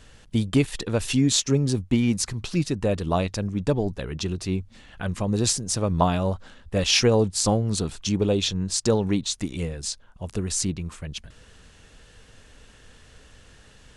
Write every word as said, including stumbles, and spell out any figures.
The gift of a few strings of beads completed their delight and redoubled their agility, and from the distance of a mile their shrill songs of jubilation still reached the ears of the receding Frenchmen.